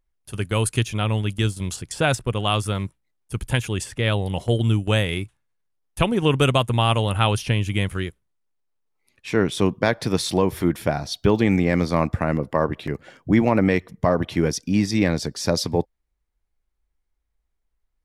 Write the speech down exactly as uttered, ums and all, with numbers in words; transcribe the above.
So the Ghost Kitchen not only gives them success, but allows them to potentially scale in a whole new way. Tell me a little bit about the model and how it's changed the game for you. Sure. So back to the slow food fast, building the Amazon Prime of barbecue. We want to make barbecue as easy and as accessible